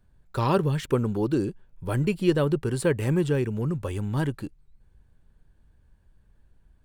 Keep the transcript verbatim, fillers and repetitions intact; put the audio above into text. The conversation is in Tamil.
கார் வாஷ் பண்ணும்போது வண்டிக்கு ஏதாவது பெருசா டேமேஜ் ஆயிருமோன்னு பயமா இருக்கு.